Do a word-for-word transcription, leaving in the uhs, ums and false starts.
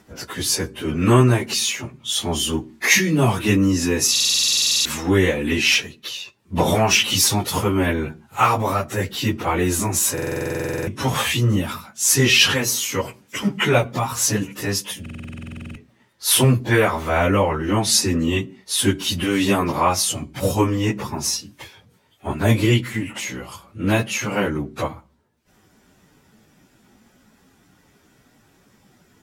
Parce que cette non-action, sans aucune organisation, vouée à l'échec. Branches qui s'entremêlent, arbres attaqués par les insectes. Et pour finir, sécheresse sur toute la parcelle test. Son père va alors lui enseigner ce qui deviendra son premier principe. En agriculture, naturelle ou pas,